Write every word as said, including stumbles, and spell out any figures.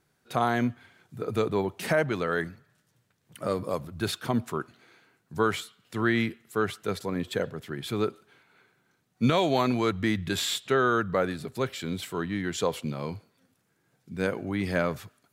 time, the, the, the vocabulary of, of discomfort. Verse three, First Thessalonians chapter three. So that no one would be disturbed by these afflictions, for you yourselves know that we have